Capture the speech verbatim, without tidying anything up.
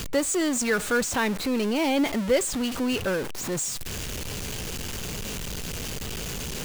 If this is your first time tuning in, this week we, er, this